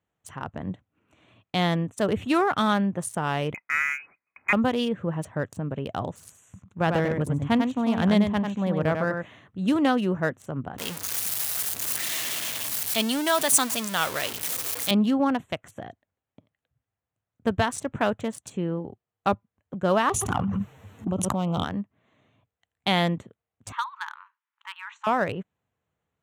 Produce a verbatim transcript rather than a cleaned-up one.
happened. And so if you're on the side of somebody who has hurt somebody else, whether it was intentionally, unintentionally, whatever, you know you hurt somebody. And you know that something's not right. And you want to fix it. The best approach is to uh, go ask them what's going on and tell them that you're sorry